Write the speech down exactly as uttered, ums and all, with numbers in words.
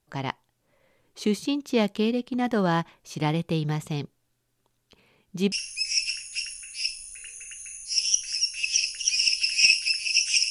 から、出身地や経歴などは知られていません。自